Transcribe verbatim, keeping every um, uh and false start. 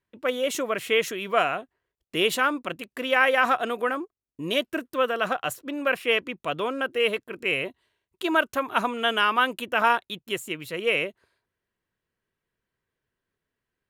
कतिपयेषु वर्षेषु इव तेषां प्रतिक्रियायाः अनुगुणं नेतृत्वदलः अस्मिन् वर्षे अपि पदोन्नतेः कृते किमर्थम् अहं न नामाङ्कितः इत्यस्य विषये